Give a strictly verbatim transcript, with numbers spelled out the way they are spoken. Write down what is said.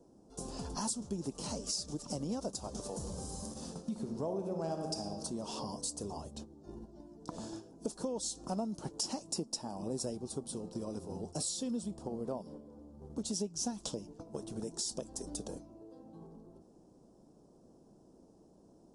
As would be the case with any other type of oil, you can roll it around the towel to your heart's delight. Of course, an unprotected towel is able to absorb the olive oil as soon as we pour it on, which is exactly what you would expect it to do.